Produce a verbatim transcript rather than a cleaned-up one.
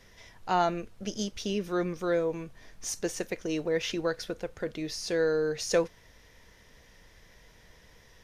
Um, the E P Vroom Vroom, specifically, where she works with the producer, Sophie.